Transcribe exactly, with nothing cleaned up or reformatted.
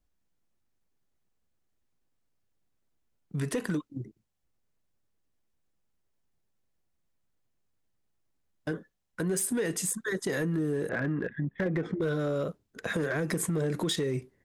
بتاكلوا ايه؟ أنا أنا سمعت سمعت عن عن عن حاجة اسمها حاجة اسمها الكشري.